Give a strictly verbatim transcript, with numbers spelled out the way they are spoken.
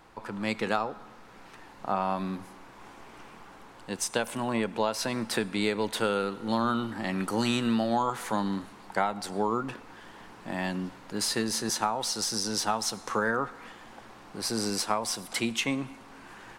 Could make it out. Um, it's definitely a blessing to be able to learn and glean more from God's Word. And this is His house. This is His house of prayer. This is His house of teaching.